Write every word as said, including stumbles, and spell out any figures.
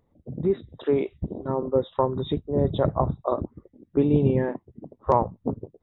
These three numbers form the signature of a billionaire firm.